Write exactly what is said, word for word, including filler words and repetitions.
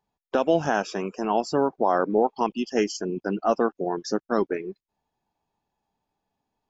Double hashing can also require more computation than other forms of probing.